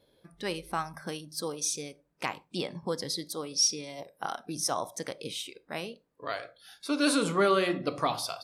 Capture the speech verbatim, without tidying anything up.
对方可以做一些改变，或者是做一些、uh, resolve 这个 issue, right? Right. So this is really the process.